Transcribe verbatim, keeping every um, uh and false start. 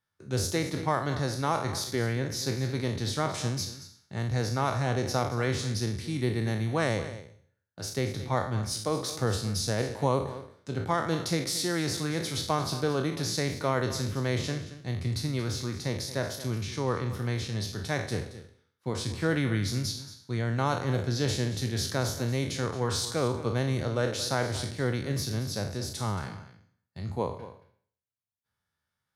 The State Department has not experienced significant disruptions and has not had its operations impeded in any way. A State Department spokesperson said, quote, "The department takes seriously its responsibility to safeguard its information and continuously takes steps to ensure information is protected. For security reasons, we are not in a position to discuss the nature or scope of any alleged cybersecurity incidents at this time." End quote.